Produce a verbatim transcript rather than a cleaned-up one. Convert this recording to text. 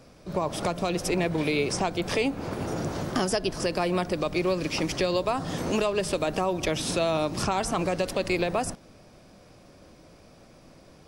გვაქვს გათვალისწინებული საკითხი. ამ საკითხზე გაიმართება პირველ რიგში მსჯელობა, უმრავლესობა დაუჭერს მხარს ამ გადაწყვეტილებას.